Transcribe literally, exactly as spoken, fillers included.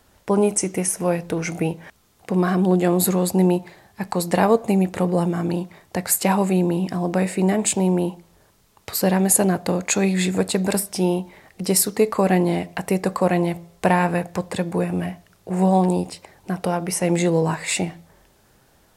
plniť si tie svoje túžby. Pomáham ľuďom s rôznymi ako zdravotnými problémami, tak vzťahovými alebo aj finančnými. Pozeráme sa na to, čo ich v živote brzdí, kde sú tie korene a tieto korene práve potrebujeme uvoľniť na to, aby sa im žilo ľahšie.